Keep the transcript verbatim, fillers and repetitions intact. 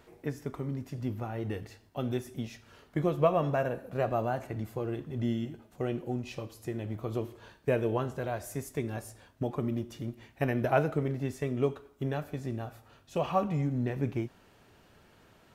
is the community divided on this issue? Because Babambara Rabavatla, the foreign, the foreign owned shops, because of they are the ones that are assisting us more community, and then the other community is saying, look, enough is enough. So how do you navigate?